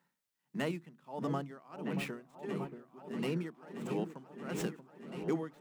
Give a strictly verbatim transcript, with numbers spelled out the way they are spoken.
Now you can call them on your auto insurance too. The Name Your Price tool from Progressive. It works